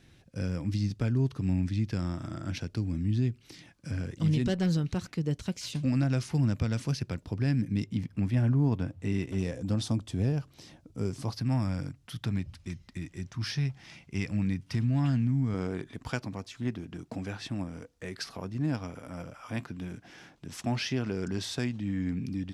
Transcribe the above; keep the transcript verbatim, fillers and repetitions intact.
Euh, on ne visite pas l'autre comme on visite un, un château ou un musée. Euh, on n'est viennent... pas dans un parc d'attractions. On a la foi, on n'a pas la foi, c'est pas le problème, mais il, on vient à Lourdes et, et dans le sanctuaire, euh, forcément, euh, tout homme est, est, est, est touché et on est témoin, nous, euh, les prêtres en particulier, de, de conversions euh, extraordinaires, euh, rien que de, de franchir le, le seuil du, du,